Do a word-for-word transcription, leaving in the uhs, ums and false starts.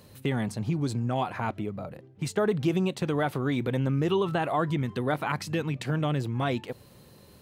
clearance, and he was not happy about it. He started giving it to the referee, but in the middle of that argument, the ref accidentally turned on his mic